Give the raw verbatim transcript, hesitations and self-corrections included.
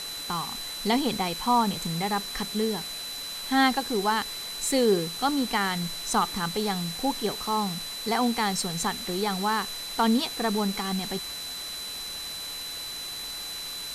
ต่อแล้วเหตุใดพ่อเนี่ยถึงได้รับคัดเลือกห้าก็คือว่าสื่อก็มีการสอบถามไปยังผู้เกี่ยวข้องและองค์การสวนสัตว์หรือยังว่าตอนนี้กระบวนการเนี่ยไป